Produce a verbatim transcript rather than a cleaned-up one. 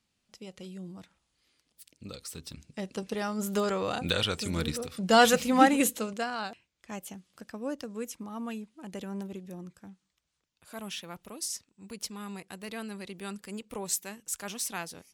Ответ, юмор. Да, кстати. Это прям здорово. Даже от юмористов. Даже от юмористов, да. Катя, каково это быть мамой одаренного ребенка? Хороший вопрос. Быть мамой одаренного ребенка непросто, скажу сразу.